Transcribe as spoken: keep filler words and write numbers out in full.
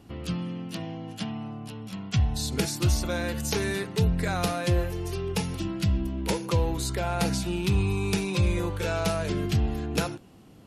Smysl své chci ukájet, po kouskách z ní ukrájet.